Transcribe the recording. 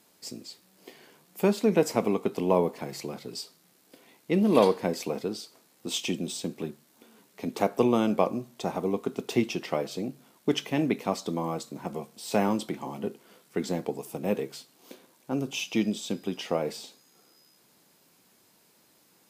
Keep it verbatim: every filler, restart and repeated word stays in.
Firstly, let's have a look at the lowercase letters. In the lowercase letters, the students simply can tap the Learn button to have a look at the teacher tracing, which can be customised and have a sounds behind it, for example the phonetics, and the students simply trace